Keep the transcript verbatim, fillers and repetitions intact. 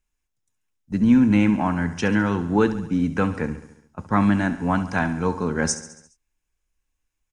The new name honored General Wood B. Duncan, a prominent one-time local resident.